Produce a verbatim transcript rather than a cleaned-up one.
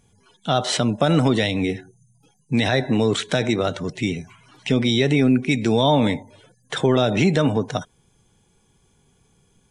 आप संपन्न हो जाएंगे, निहायत मूर्खता की बात होती है। क्योंकि यदि उनकी दुआओं में थोड़ा भी दम होता